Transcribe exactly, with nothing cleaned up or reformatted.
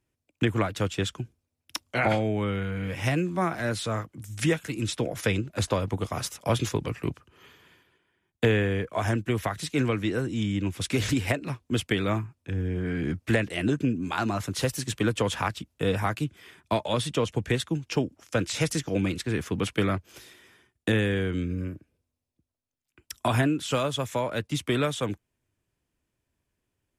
Nicolae Ceausescu. Ja. Og øh, han var altså virkelig en stor fan af Steaua Bukarest. Også en fodboldklub. Øh, og han blev faktisk involveret i nogle forskellige handler med spillere. Øh, blandt andet den meget, meget fantastiske spiller George Hagi, øh, Hagi og også George Popescu. To fantastiske romanske fodboldspillere. Øh, og han sørgede så for, at de spillere, som